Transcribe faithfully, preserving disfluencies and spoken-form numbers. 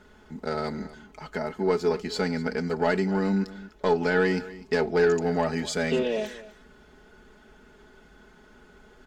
Um, oh God, who was it? Like you sang in the in the writing room. Oh, Larry. Yeah, Larry Wilmore. He was saying. Yeah.